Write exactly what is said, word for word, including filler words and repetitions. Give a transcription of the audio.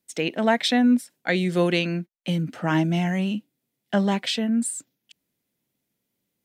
state elections? Are you voting in primary elections?